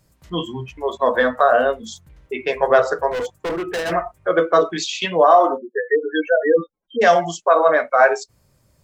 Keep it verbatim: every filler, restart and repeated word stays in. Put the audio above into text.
nos últimos noventa anos. E quem conversa conosco sobre o tema é o deputado Cristino Áureo, do P T do Rio de Janeiro, que é um dos parlamentares